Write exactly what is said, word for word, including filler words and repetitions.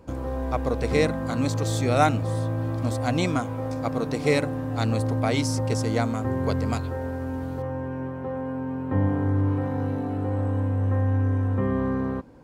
a proteger a nuestros ciudadanos, nos anima a proteger a nuestro país que se llama Guatemala.